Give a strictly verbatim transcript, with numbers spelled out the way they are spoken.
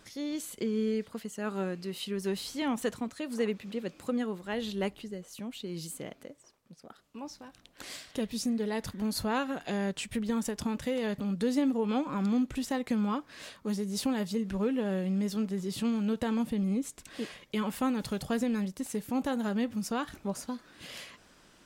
Et professeur de philosophie. En cette rentrée, vous avez publié votre premier ouvrage, L'Accusation, chez J C Lattès. Bonsoir. Bonsoir. Capucine Delattre, bonsoir. Euh, tu publies en cette rentrée ton deuxième roman, Un monde plus sale que moi, aux éditions La Ville Brûle, une maison d'édition notamment féministe. Oui. Et enfin, notre troisième invité, c'est Fanta Dramé. Bonsoir. Bonsoir.